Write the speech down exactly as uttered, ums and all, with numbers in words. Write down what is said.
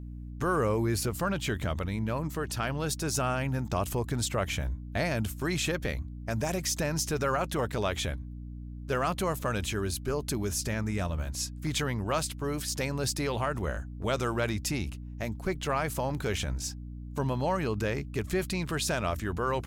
Burrow is a furniture company known for timeless design and thoughtful construction, and free shipping, and that extends to their outdoor collection. Their outdoor furniture is built to withstand the elements, featuring rust-proof stainless steel hardware, weather-ready teak, and quick-dry foam cushions. For Memorial Day, get fifteen percent off your Burrow